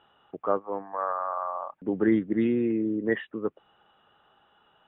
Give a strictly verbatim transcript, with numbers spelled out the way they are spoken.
показвам а, добри игри и нещо за